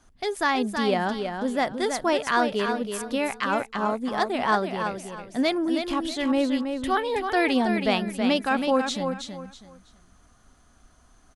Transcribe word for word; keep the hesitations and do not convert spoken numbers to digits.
His idea, His idea was that was this that white this alligator, alligator would scare out all the other alligators, alligators. and then we'd then capture maybe, maybe twenty or thirty on the banks and make our fortune. fortune.